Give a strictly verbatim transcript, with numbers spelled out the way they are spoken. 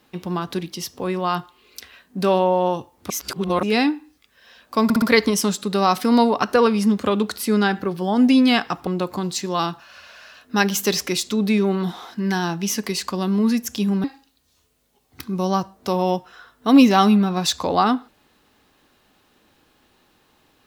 po maturite spojila do histórie. Konkrétne som študovala filmovú a televíznu produkciu najprv v Londýne a potom dokončila magisterské štúdium na Vysokej škole muzických umení. Bola to veľmi zaujímavá škola.